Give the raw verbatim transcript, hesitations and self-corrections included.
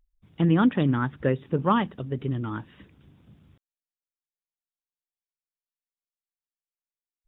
and the entree knife goes to the right of the dinner knife.